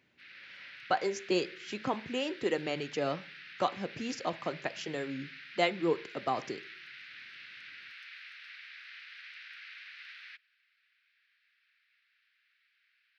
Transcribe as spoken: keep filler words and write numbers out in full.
But instead, she complained to the manager, got her piece of confectionery, then wrote about it.